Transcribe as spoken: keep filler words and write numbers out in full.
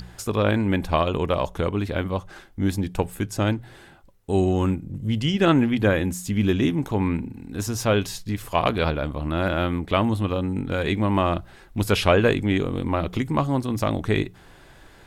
rein, mental oder auch körperlich einfach, müssen die topfit sein. Und wie die dann wieder ins zivile Leben kommen, ist es halt die Frage halt einfach. Ne? Ähm, klar muss man dann äh, irgendwann mal, muss der Schalter irgendwie mal Klick machen und so und sagen, okay,